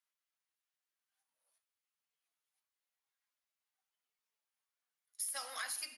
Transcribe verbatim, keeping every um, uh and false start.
São, acho que